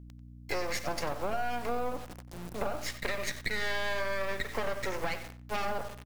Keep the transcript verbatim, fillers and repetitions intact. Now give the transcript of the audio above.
Estamos contrabando. Bom, esperemos que, que corra tudo bem. Bom,